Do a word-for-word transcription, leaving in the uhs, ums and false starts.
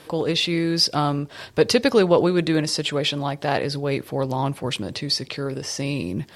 issues. Um, but typically what we would do in a situation like that is wait for law enforcement to secure the scene.